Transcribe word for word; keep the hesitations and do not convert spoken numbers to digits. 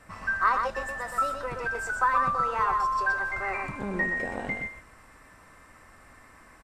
I guess the secret is finally out, Jennifer. Oh my god.